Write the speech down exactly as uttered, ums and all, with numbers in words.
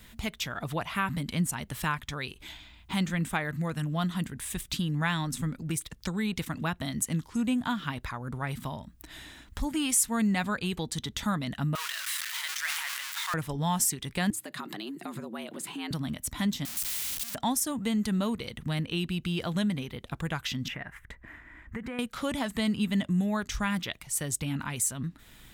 picture of what happened inside the factory. Hendren fired more than one hundred fifteen rounds from at least three different weapons, including a high-powered rifle. Police were never able to determine a motive. Hendren had been part of a lawsuit against the company over the way it was handling its pensions. It had also been demoted when A B B eliminated a production shift. The day could have been even more tragic, says Dan Isom.